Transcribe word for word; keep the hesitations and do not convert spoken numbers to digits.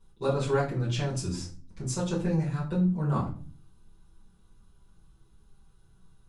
Let us reckon the chances. Can such a thing happen or not?